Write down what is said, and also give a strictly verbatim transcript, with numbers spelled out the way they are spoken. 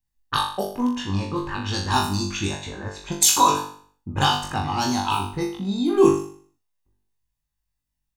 A oprócz niego także dawni przyjaciele z przedszkola. Bratka Mania, Antek i Lulu.